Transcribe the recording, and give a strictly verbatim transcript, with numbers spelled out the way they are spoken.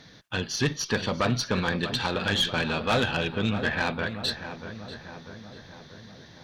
Als Sitz der Verbandsgemeinde Thaleischweiler-Wallhalben beherbergt